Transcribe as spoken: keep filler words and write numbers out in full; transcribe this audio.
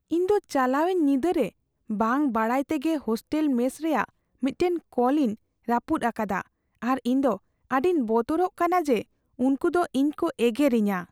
ᱤᱧ ᱫᱚ ᱪᱟᱞᱟᱣᱮᱱ ᱧᱤᱫᱟᱹ ᱨᱮ ᱵᱟᱝ ᱵᱟᱰᱟᱭ ᱛᱮᱜᱮ ᱦᱳᱥᱴᱮᱞ ᱢᱮᱥ ᱨᱮᱭᱟᱜ ᱢᱤᱫᱴᱟᱝ ᱠᱚᱞᱤᱧ ᱨᱟᱹᱯᱩᱫ ᱟᱠᱟᱫᱟ ᱟᱨ ᱤᱧ ᱫᱚ ᱟᱹᱰᱤᱧ ᱵᱚᱛᱚᱨᱚᱜ ᱠᱟᱱᱟ ᱡᱮ ᱩᱱᱠᱩ ᱫᱚ ᱤᱧ ᱠᱚ ᱮᱜᱮᱨᱤᱧᱟ ᱾